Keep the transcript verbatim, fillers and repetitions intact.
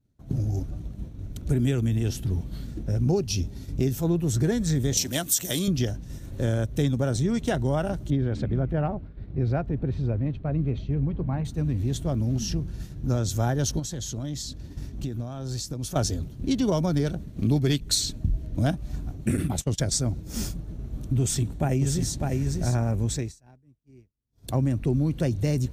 o primeiro-ministro eh, Modi, ele falou dos grandes investimentos que a Índia eh, tem no Brasil e que agora quis essa bilateral, exata e precisamente para investir muito mais, tendo em vista o anúncio das várias concessões que nós estamos fazendo. E de igual maneira, no BRICS, não é? A associação dos cinco países, países ah, vocês sabem que aumentou muito a ideia de